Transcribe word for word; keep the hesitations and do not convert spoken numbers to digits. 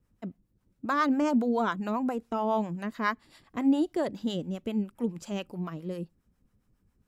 บ้านแม่บัวน้องใบตองนะคะอันนี้เกิดเหตุเนี่ยเป็นกลุ่มแชร์กลุ่มใหม่เลย